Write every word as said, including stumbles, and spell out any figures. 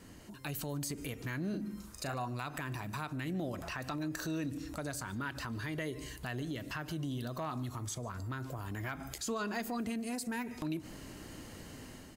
iPhone สิบเอ็ด นั้นจะรองรับการถ่ายภาพ Night Mode ถ่ายตอนกลางคืนก็จะสามารถทำให้ได้รายละเอียดภาพที่ดีแล้วก็มีความสว่างมากกว่านะครับส่วน iPhone เท็น เอส Max ตรงนี้